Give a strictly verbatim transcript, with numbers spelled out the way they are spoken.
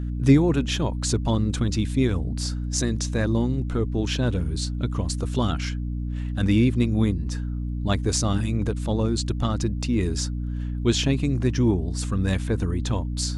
The ordered shocks upon twenty fields sent their long purple shadows across the flush, and the evening wind, like the sighing that follows departed tears, was shaking the jewels from their feathery tops.